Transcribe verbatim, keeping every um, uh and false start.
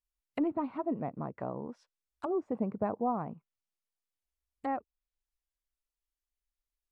And if I haven't met my goals, I'll also think about why. Now,